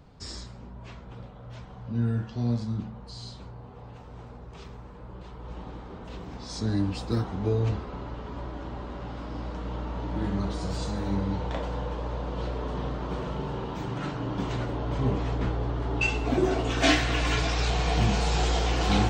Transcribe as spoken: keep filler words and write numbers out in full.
Mirror closets. Same stackable. Pretty much the same. Cool.